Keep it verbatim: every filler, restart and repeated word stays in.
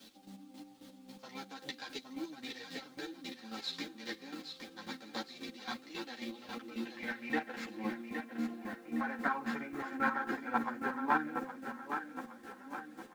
Terletak di kaki gunung di leher dan di tengah speed ilegal. Speed nama tempat ini diambil dari uni piramida tersebut. Pada tahun seribu sembilan ratus delapan puluh an